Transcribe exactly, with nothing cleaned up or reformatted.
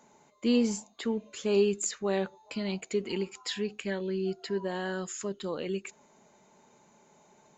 These two plates were connected electrically to the photoelectric.